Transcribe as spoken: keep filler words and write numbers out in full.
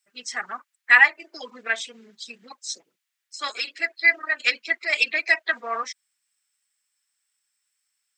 বিছানো, তারাই কিন্তু অভিবাসনমুখী হচ্ছে। সো এই ক্ষেত্রে মানে এই ক্ষেত্রে এটাই তো একটা বড়